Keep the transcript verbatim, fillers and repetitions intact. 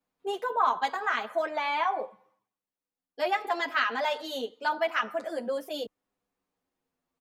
นี่ก็บอกไปตั้งหลายคนแล้วแล้วยังจะมาถามอะไรอีกลองไปถามคนอื่นดูสิ